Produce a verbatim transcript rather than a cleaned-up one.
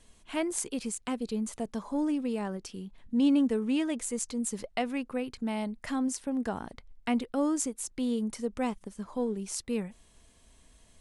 Hence it is evident that the holy reality, meaning the real existence of every great man, comes from God, and owes its being to the breath of the Holy Spirit.